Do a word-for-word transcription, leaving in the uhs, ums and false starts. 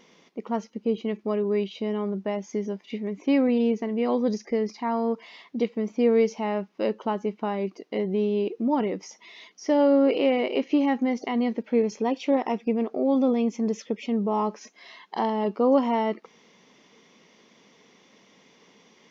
the classification of motivation on the basis of different theories, and we also discussed how different theories have uh, classified uh, the motives. So uh, if you have missed any of the previous lecture, I've given all the links in the description box. Uh, go ahead,